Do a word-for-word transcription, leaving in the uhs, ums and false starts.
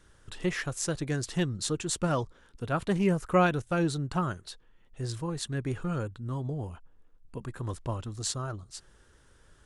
But Hish hath set against him such a spell, that after he hath cried a thousand times, his voice may be heard no more, but becometh part of the silence.